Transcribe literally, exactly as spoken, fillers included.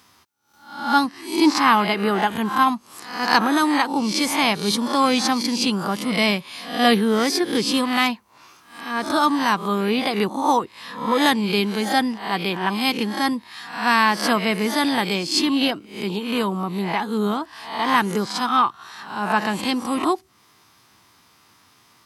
Vâng, xin chào đại biểu Đặng Thuần Phong. Cảm ơn ông đã cùng chia sẻ với chúng tôi trong chương trình có chủ đề Lời hứa trước cử tri hôm nay. À, thưa ông, là với đại biểu Quốc hội, mỗi lần đến với dân là để lắng nghe tiếng dân và trở về với dân là để chiêm nghiệm về những điều mà mình đã hứa, đã làm được cho họ à, và càng thêm thôi thúc